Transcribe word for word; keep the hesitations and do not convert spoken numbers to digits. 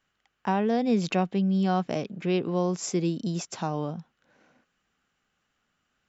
Arland is dropping me off at Great World City East Tower